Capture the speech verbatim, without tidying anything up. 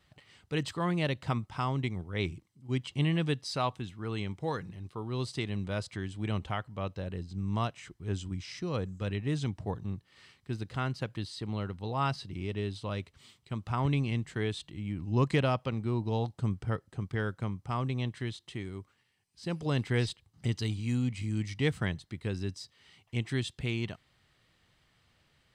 But it's growing at a compounding rate, which in and of itself is really important. And for real estate investors, we don't talk about that as much as we should, but it is important because the concept is similar to velocity. It is like compounding interest. You look it up on Google, compare, compare compounding interest to simple interest. It's a huge, huge difference because it's interest paid